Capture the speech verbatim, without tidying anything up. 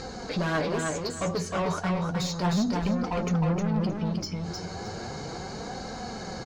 Klar ist, ob es auch einen Bestand im autonomen Gebiet